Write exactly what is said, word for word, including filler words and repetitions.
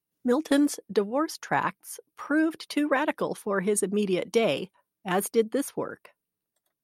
Milton's divorce tracts proved too radical for his immediate day, as did this work.